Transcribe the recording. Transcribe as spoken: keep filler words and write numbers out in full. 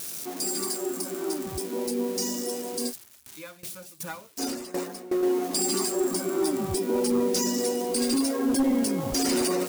you have any special talent?